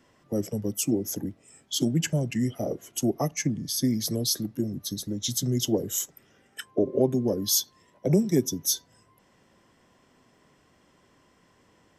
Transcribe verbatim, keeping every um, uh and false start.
wife number two or three. So which mouth do you have to actually say he's not sleeping with his legitimate wife or otherwise? I don't get it.